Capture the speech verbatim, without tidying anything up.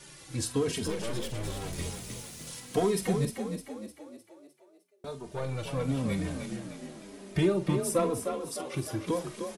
источник загадочной мелодии. Поиски буквально ошеломил меня. Пел, пел, слушай, цветок.